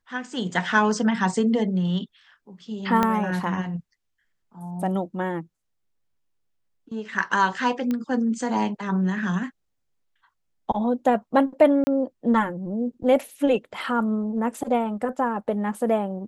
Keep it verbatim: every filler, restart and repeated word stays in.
ภาคสี่จะเข้าใช่ไหมคะสิ้นเดือนนี้โอเคใช่มีเวลาค่ะทันอ๋อสนุกมากดีค่ะเอ่อใครเป็นคนแสดงนำนะคะอ๋อแต่มันเป็นหนัง Netflix ทำนักแสดงก็จะเป็นนักแสดง